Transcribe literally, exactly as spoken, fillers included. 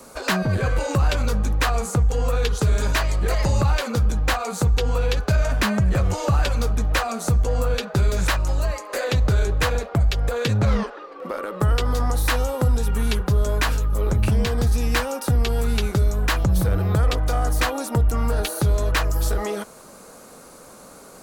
Я пылаю на битах, запалити. Я пылаю на битах, запалити. Я пылаю на битах, запалити. Better burn my soul when this beat broke. All I can is to yell to my ego. Sentimental thoughts always with the mess up. Send me